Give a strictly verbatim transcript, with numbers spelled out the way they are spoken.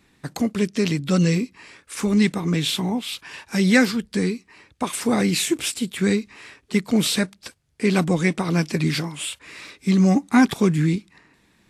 à compléter les données fournies par mes sens, à y ajouter, parfois à y substituer des concepts élaborés par l'intelligence. Ils m'ont introduit